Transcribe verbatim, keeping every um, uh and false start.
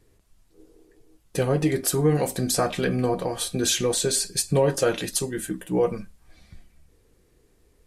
Der heutige Zugang auf dem Sattel im Nordosten des Schlosses ist neuzeitlich zugefügt worden.